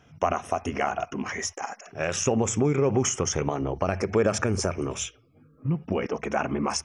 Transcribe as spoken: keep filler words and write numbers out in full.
para fatigar a tu majestad. Eh, somos muy robustos, hermano, para que puedas cansarnos. No puedo quedarme más